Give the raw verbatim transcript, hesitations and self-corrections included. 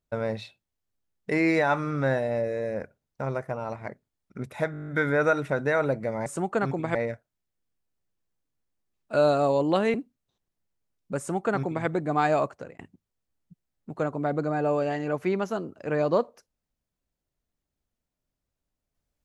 ماشي. ايه يا عم، آه، اقول لك انا على حاجه. بتحب الرياضه الفرديه ولا الجماعيه؟ بس ممكن اكون بحب. النهائيه. آه والله. بس ممكن اكون مم. بحب الجماعيه اكتر يعني. ممكن اكون بحب الجماعيه لو يعني لو في مثلا رياضات